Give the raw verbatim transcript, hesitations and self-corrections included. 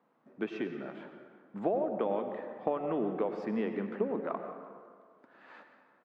bekymmer. Var dag har nog av sin egen plåga.